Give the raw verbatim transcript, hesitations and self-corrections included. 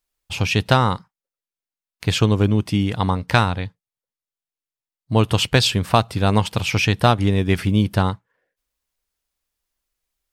società che sono venuti a mancare. Molto spesso, infatti, la nostra società viene definita